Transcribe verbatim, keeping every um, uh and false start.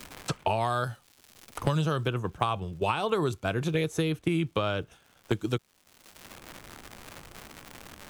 are corners are a bit of a problem. Wilder was better today at safety, but the the